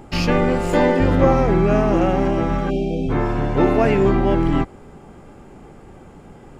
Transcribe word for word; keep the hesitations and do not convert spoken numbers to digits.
Chef du roi, au royaume rempli